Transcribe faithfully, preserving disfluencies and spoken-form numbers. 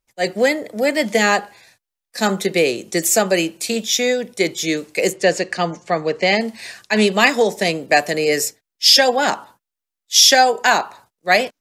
Like when, when did that come to be? Did somebody teach you? Did you, is, does it come from within? I mean, my whole thing, Bethany, is show up, show up, right?